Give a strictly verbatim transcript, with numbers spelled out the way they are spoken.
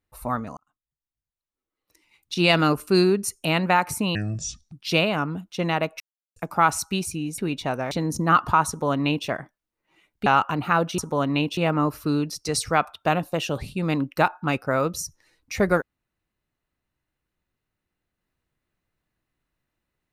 formula. G M O foods and vaccines jam genetic across species to each other. It's not possible in nature. Uh, on how G M O foods disrupt beneficial human gut microbes, trigger